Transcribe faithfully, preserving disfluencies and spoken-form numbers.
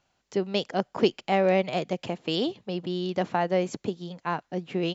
to make a quick errand at the cafe maybe the father is picking up a drink